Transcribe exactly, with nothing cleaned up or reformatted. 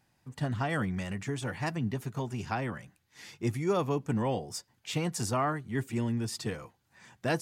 ten hiring managers are having difficulty hiring. If you have open roles, chances are you're feeling this too. That's